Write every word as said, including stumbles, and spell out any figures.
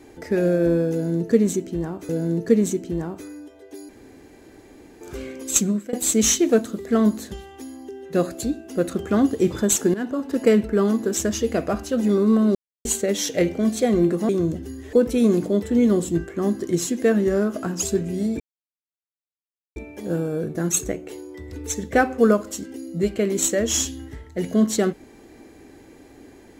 que, que les épinards, euh, que les épinards. Si vous faites sécher votre plante d'ortie, votre plante est presque n'importe quelle plante, sachez qu'à partir du moment où elle sèche, elle contient une grande protéine. La protéine contenue dans une plante est supérieure à celui euh, d'un steak. C'est le cas pour l'ortie. Dès qu'elle est sèche, elle contient